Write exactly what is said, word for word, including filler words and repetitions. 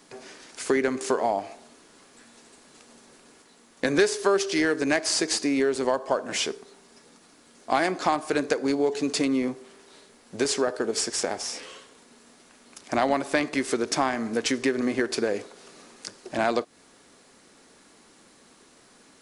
freedom for all. In this first year of the next sixty years of our partnership, I am confident that we will continue this record of success. And I want to thank you for the time that you've given me here today. And I look